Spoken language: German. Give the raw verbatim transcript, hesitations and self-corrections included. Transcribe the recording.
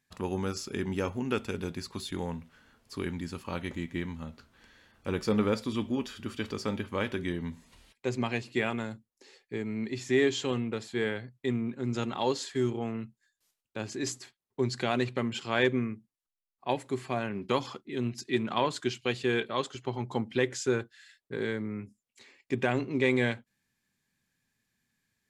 warum es eben Jahrhunderte der Diskussion zu eben dieser Frage gegeben hat. Alexander, wärst du so gut, dürfte ich das an dich weitergeben? Das mache ich gerne. Ich sehe schon, dass wir in unseren Ausführungen, das ist uns gar nicht beim Schreiben aufgefallen, doch uns in Ausgespräche, ausgesprochen komplexe ähm, Gedankengänge